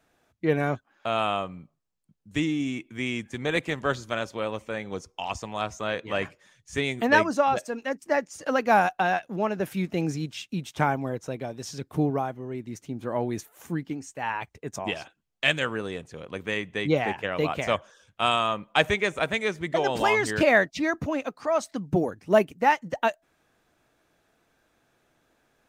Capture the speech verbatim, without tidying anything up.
you know. Um, the the Dominican versus Venezuela thing was awesome last night. Yeah. Like seeing, and that like, was awesome. That's that's like a, a one of the few things each each time where it's like, a, this is a cool rivalry. These teams are always freaking stacked. It's awesome. Yeah, and they're really into it. Like they they, yeah, they care a they lot. Care. So. Um, I think as I think as we go along, the players here, care. To your point, across the board, like that. Uh,